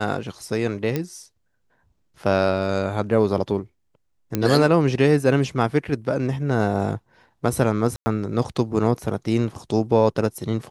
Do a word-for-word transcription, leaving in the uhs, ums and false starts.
انا شخصيا جاهز فهتجوز على طول. انما انا بجد. لو مش جاهز، انا مش مع فكرة بقى ان احنا مثلا مثلا نخطب ونقعد سنتين في خطوبة، ثلاث سنين في